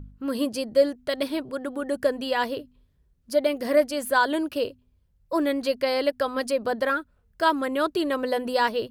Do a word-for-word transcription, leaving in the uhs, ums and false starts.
मुंहिंजी दिलि तॾहिं ॿुॾ-ॿुॾ कंदी आहे, जॾहिं घर जे ज़ालुनि खे उन्हनि जे कयल कम जे बदिरां का मञोती न मिलंदी आहे।